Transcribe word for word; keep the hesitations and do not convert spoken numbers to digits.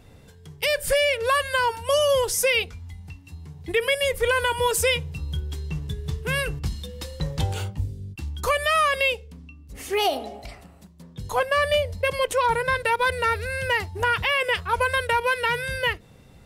Ifi lana musi. Dimini ifi lana musi. Hmm. Konani. Friend. Konani de mutu arana ndaba na nne. Na ene abana ndaba na nne.